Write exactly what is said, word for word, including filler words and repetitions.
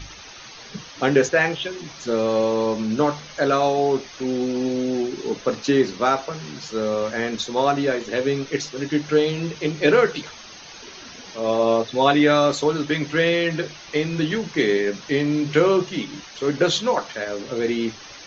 under sanctions, uh, not allowed to purchase weapons, uh, and Somalia is having its military trained in Eritrea. Uh, Somalia soldiers being trained in the U K, in Turkey, so it does not have a very